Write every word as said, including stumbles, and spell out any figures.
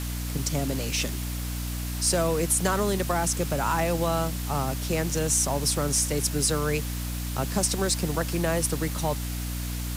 contamination. So it's not only Nebraska, but Iowa, uh, Kansas, all the surrounding states, Missouri. Uh, customers can recognize the recalled